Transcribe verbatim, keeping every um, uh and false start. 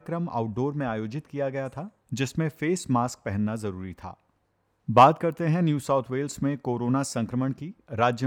कार्यक्रम आउटडोर में आयोजित किया गया था, जिसमें फेस मास्क पहनना जरूरी था। बात करते हैं न्यू साउथ वेल्स में कोरोना संक्रमण की। राज्य